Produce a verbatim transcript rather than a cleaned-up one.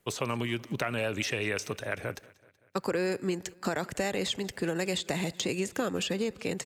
hanem hogy utána elviselje ezt a terhet. Akkor ő mint karakter és mint különleges tehetség izgalmas egyébként?